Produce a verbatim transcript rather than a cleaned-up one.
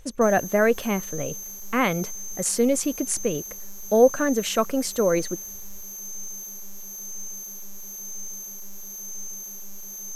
was brought up very carefully, and, as soon as he could speak, all kinds of shocking stories would